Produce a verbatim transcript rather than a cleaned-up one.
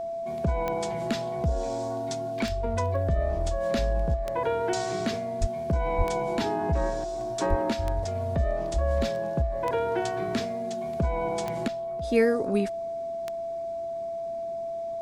Here we